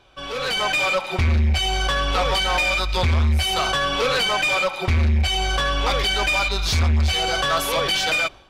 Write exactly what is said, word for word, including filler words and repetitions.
Eu levo para comer, tava na onda, tô lança. Eu levo para comer, aqui do lado do chapa, xereca, só me xereca.